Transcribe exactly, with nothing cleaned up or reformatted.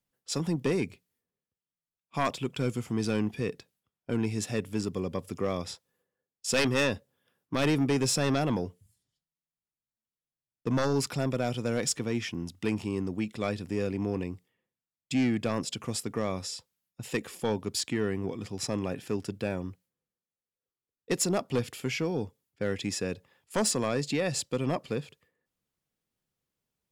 Something big. Hart looked over from his own pit, only his head visible above the grass. Same here. Might even be the same animal. The moles clambered out of their excavations, blinking in the weak light of the early morning. Dew danced across the grass, a thick fog obscuring what little sunlight filtered down. It's an uplift for sure, Verity said. Fossilised, yes, but an uplift.